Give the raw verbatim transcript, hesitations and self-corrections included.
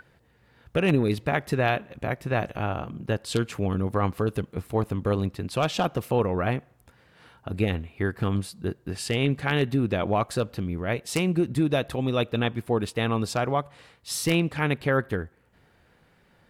But anyways, back to that, back to that, um, that search warrant over on fourth and Burlington. So I shot the photo, right? Again, here comes the, the same kind of dude that walks up to me, right? Same dude that told me like the night before to stand on the sidewalk. Same kind of character.